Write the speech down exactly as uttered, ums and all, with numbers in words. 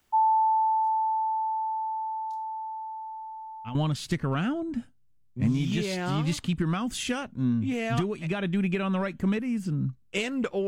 I want to stick around, and you yeah. just you just keep your mouth shut and yeah. do what you got to do to get on the right committees and and or.